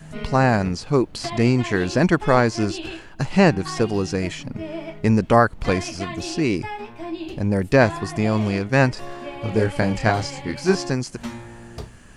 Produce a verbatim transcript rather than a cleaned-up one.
Plans, hopes, dangers, enterprises ahead of civilization in the dark places of the sea, and their death was the only event of their fantastic existence that